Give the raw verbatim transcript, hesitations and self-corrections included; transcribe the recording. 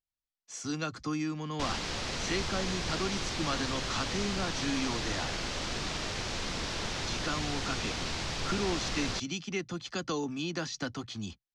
数学というものは正解にたどり着くまでの過程が重要である。時間をかけ苦労して自力で解き方を見出した時に